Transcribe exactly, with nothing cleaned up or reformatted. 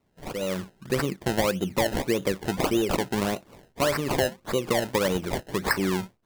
So, doesn't provide the best field activity or something like that. Python script operator is pretty